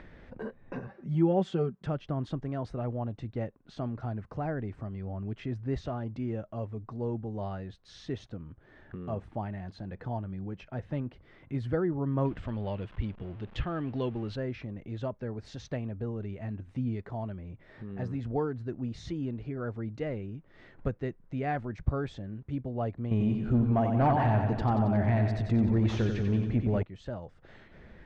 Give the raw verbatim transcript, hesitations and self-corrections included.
You also touched on something else that I wanted to get some kind of clarity from you on, which is this idea of a globalized system hmm. of finance and economy, which I think is very remote from a lot of people. The term globalization is up there with sustainability and the economy hmm. as these words that we see and hear every day, but that the average person, people like me, who might not have the time on their hands to do research and meet people like yourself,